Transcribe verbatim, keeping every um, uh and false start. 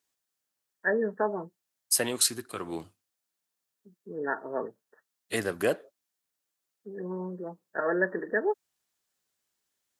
أيوه طبعًا. ثاني أكسيد الكربون. لأ غلط. إيه ده بجد؟ إمم، لأ، أقول لك الإجابة؟